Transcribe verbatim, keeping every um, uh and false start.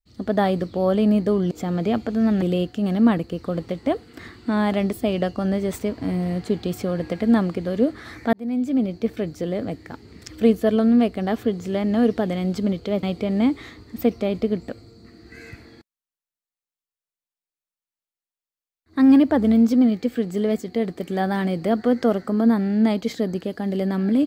അപ്പോൾ ദാ ഇതുപോലെ ഇനി ഇത് ഉള്ളിച്ചാൽ മതി. അപ്പോൾ ഇത് നമ്മളിലേക്ക് ഇങ്ങനെ മടക്കി കൊടുത്തിട്ട് രണ്ട് സൈഡൊക്കെ ഒന്ന് ജസ്റ്റ് ചുറ്റിച്ച് കൊടുത്തിട്ട് നമുക്കിതൊരു പതിനഞ്ച് മിനിറ്റ് ഫ്രിഡ്ജിൽ വെക്കാം. ഫ്രീസറിലൊന്നും വെക്കണ്ട, ഫ്രിഡ്ജിൽ തന്നെ ഒരു പതിനഞ്ച് മിനിറ്റ് വെച്ചായിട്ട് തന്നെ സെറ്റായിട്ട് കിട്ടും. അങ്ങനെ പതിനഞ്ച് മിനിറ്റ് ഫ്രിഡ്ജിൽ വെച്ചിട്ട് എടുത്തിട്ടുള്ളതാണിത്. അപ്പോൾ തുറക്കുമ്പോൾ നന്നായിട്ട് ശ്രദ്ധിക്കാൻ കണ്ടില്ലേ, നമ്മൾ